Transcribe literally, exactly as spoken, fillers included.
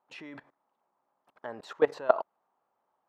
YouTube and Twitter